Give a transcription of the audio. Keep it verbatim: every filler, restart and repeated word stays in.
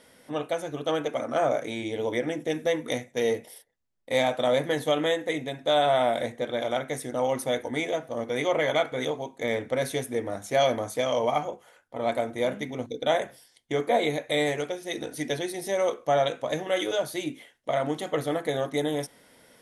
no alcanza absolutamente para nada. Y el gobierno intenta, este, eh, a través mensualmente, intenta este, regalar que si una bolsa de comida. Cuando te digo regalar, te digo porque el precio es demasiado, demasiado bajo para la cantidad de artículos que trae. Y ok, eh, eh, no te- si, si te soy sincero, para, es una ayuda, sí, para muchas personas que no tienen